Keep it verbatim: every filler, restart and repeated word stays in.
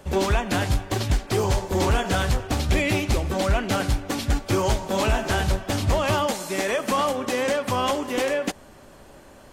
pour la nane, yo pour la nane, million pour la nane, yo pour la nane. Oh ya, ou dere va, ou dere va, ou dere va.